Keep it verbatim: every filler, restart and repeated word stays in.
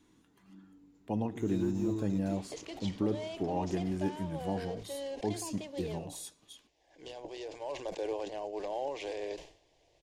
Pendant que les montagnards complotent pour organiser une vengeance, Roxy et Vance... Bien brièvement, je m'appelle Aurélien Rouland, j'ai